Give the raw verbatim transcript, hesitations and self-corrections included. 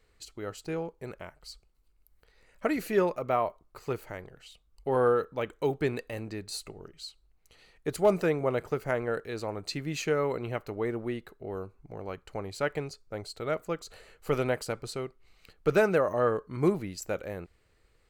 We are still in Acts. How do you feel about cliffhangers or like open-ended stories? It's one thing when a cliffhanger is on a T V show and you have to wait a week or more like twenty seconds, thanks to Netflix, for the next episode. But then there are movies that end.